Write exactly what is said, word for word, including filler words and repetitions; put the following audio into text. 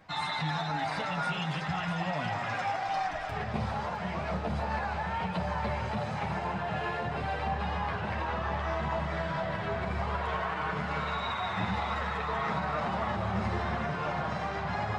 Number seventeen, Jakai Malloy.